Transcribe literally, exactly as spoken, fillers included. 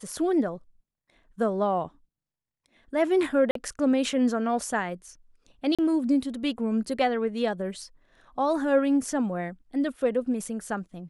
The swindle. The law. Levin heard exclamations on all sides, and he moved into the big room together with the others, all hurrying somewhere and afraid of missing something.